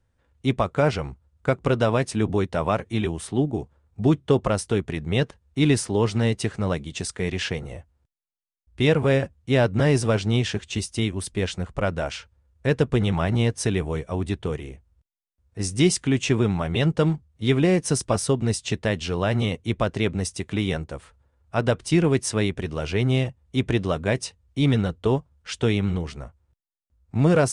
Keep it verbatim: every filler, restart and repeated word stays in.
И покажем, как продавать любой товар или услугу, будь то простой предмет или сложное технологическое решение. Первая и одна из важнейших частей успешных продаж – это понимание целевой аудитории. Здесь ключевым моментом является способность читать желания и потребности клиентов, адаптировать свои предложения и предлагать именно то, что им нужно. Мы рассмотрим